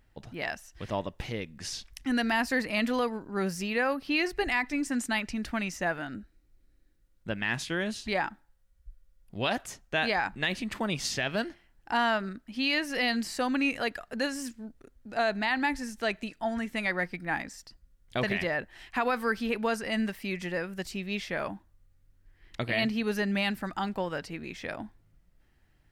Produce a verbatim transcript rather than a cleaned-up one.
Yes. With all the pigs. And the Master's Angelo Rosito. He has been acting since nineteen twenty-seven. The Master is? Yeah. What? That yeah. nineteen twenty-seven? Um, he is in so many, like, this is, uh, Mad Max is, like, the only thing I recognized okay. that he did. However, he was in The Fugitive, the T V show. Okay. And he was in Man from U N C L E, the T V show.